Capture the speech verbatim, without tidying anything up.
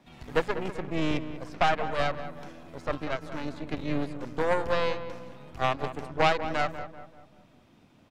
It doesn't need to be a spider web or something that swings. You could use a doorway um, if it's wide enough.